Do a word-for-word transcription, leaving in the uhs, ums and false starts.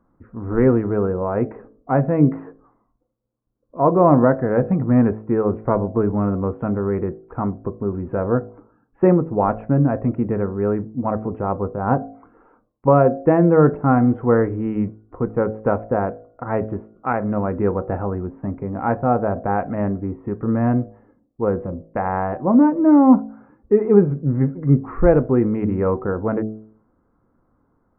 really, really like. I think, I'll go on record, I think Man of Steel is probably one of the most underrated comic book movies ever. Same with Watchmen. I think he did a really wonderful job with that. But then there are times where he puts out stuff that I just, I have no idea what the hell he was thinking. I thought that Batman v Superman was a bad, well, not, no, it, it was v- incredibly mediocre when it